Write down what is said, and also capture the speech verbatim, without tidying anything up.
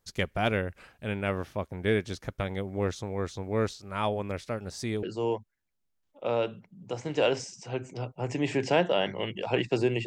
get better, and it never fucking did. It just kept on getting worse and worse and worse. Now when they're starting to see it, So, äh, das nimmt ja alles halt, halt ziemlich viel Zeit ein. Und halt ich persönlich